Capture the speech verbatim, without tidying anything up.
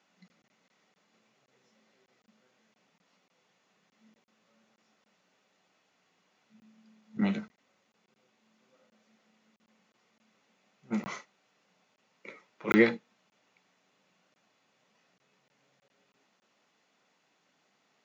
Mira. No. ¿Por qué?